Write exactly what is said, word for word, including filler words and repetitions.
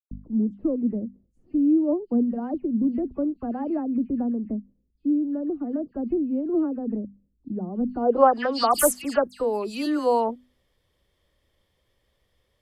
ಮುಚ್ಚೋಗಿದೆ. CEO ಒಂದ್ ರಾಶಿ ದುಡ್ಡೆತ್ಕೊಂಡು ಪರಾರಿ ಆಗ್ಬಿಟ್ಟಿದಾನಂತೆ. ಈಗ ನನ್ನ ಹಣದ ಕಥೆ ಏನು ಹಾಗಾದ್ರೆ? ಯಾವತ್ತಾದ್ರೂ ಅದ್ ನಂಗೆ ವಾಪಸ್ ಸಿಗತ್ತೋ ಇಲ್ವೋ?